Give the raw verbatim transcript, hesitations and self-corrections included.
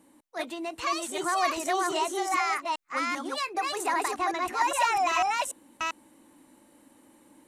我真的太喜欢我的新鞋子了，我永远都不想把它们脱下来了。